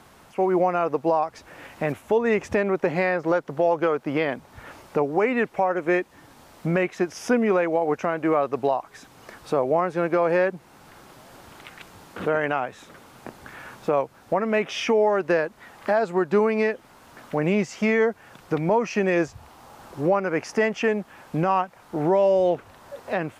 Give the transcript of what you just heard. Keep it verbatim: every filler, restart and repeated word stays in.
That's what we want out of the blocks. And fully extend with the hands, let the ball go at the end. The weighted part of it makes it simulate what we're trying to do out of the blocks. So Warren's going to go ahead. Very nice. So want to make sure that as we're doing it, when he's here, the motion is one of extension, not roll and